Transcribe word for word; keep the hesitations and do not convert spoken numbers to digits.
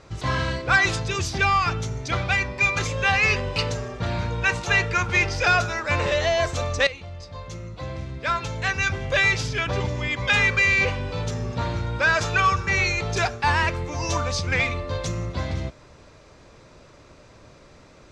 Life's too short to make a mistake. Let's think of each other and hesitate. Young and impatient we may be, there's no need to act foolishly.